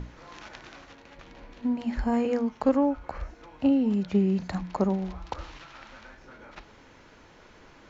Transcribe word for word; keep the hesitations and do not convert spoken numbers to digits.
Михаил Круг и Ирина Круг.